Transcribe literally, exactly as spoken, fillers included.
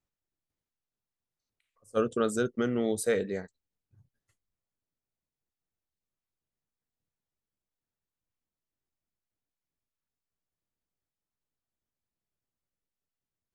كسرته ونزلت منه سائل يعني.